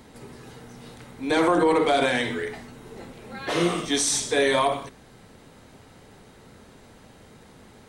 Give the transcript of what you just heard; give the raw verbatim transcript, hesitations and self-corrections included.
Never go to bed angry. Just stay up.